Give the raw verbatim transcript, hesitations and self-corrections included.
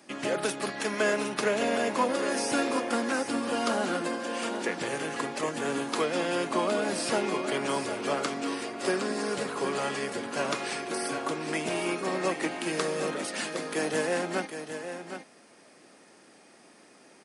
Y pierdes porque me entrego, es algo tan natural. Tener el control del juego es algo que no me va. Te dejo la libertad de hacer conmigo lo que quieres, de quererme, quererme.